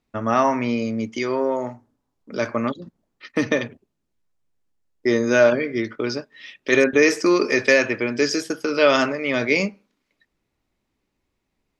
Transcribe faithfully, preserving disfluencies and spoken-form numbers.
mamá o mi, mi tío la conoce. Quién sabe qué cosa. Pero entonces tú, espérate, pero entonces tú estás trabajando en Ibagué.